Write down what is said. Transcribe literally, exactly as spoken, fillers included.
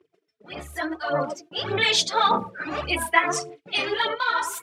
with some old English talk. Is that in the moss?